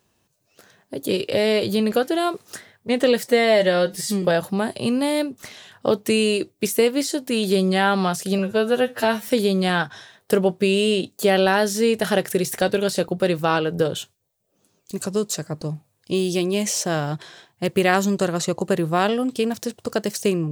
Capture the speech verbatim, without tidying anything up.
Okay. Ε, γενικότερα, μια τελευταία ερώτηση mm. που έχουμε είναι ότι πιστεύεις ότι η γενιά μας και γενικότερα κάθε γενιά τροποποιεί και αλλάζει τα χαρακτηριστικά του εργασιακού περιβάλλοντος? εκατό τοις εκατό. Οι γενιές α, επηρεάζουν το εργασιακό περιβάλλον και είναι αυτές που το κατευθύνουν.